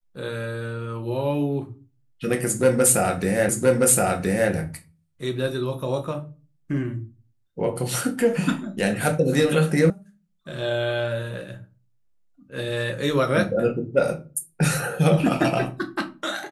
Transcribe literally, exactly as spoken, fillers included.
آه واو. عشان انا كسبان بس اعديها كسبان بس اعديها لك. ايه بلاد الوكا وكا؟ هم. وكا وكا. يعني حتى مدينة مش عارف تجيبها. آه. آه ايه يبقى وراك. انا صدقت.